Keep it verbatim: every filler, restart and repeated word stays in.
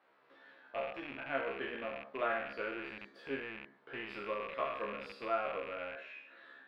I didn't have a big enough blank, so this is two pieces I've cut from a slab of ash.